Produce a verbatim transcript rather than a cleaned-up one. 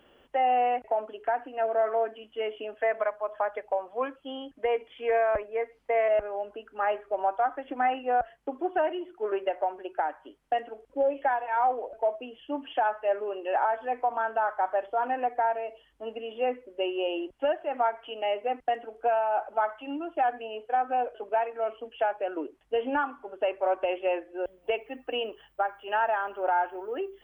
complicații neurologice și în febră pot face convulsii, deci este un pic mai scomotoasă și mai supusă riscului de complicații. Pentru cei care au copii sub șase luni, aș recomanda ca persoanele care îngrijesc de ei să se vaccineze, pentru că vaccinul nu se administrează sugarilor sub șase luni. Deci n-am cum să-i protejez decât prin vaccinarea anturajului.